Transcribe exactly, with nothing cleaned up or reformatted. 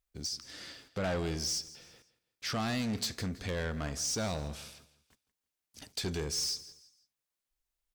but I was trying to compare myself to this